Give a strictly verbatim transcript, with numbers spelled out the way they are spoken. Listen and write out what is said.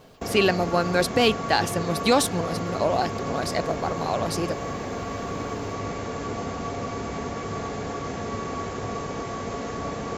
Sillä mä voin myös peittää semmoista, jos mulla on semmoinen olo, että mulla olisi epävarma olo siitä.